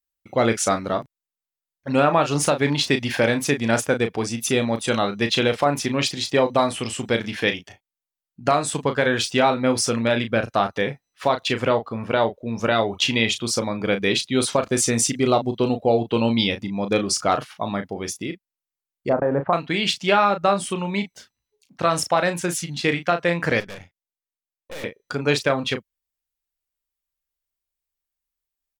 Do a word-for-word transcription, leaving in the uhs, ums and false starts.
cu Alexandra, noi am ajuns să avem niște diferențe din astea de poziție emoțională. Deci elefanții noștri știau dansuri super diferite. Dansul pe care îl știa al meu se numea libertate. Fac ce vreau, când vreau, cum vreau, cine ești tu să mă îngrădești. Eu sunt foarte sensibil la butonul cu autonomie din modelul Scarf, am mai povestit. Iar elefantul ei știa dansul numit transparență, sinceritate, încredere. E, când ăștia au început